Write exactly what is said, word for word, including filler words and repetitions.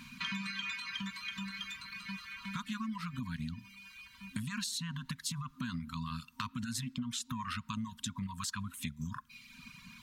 Как я вам уже говорил, версия детектива Пенгола о подозрительном стороже паноптикума восковых фигур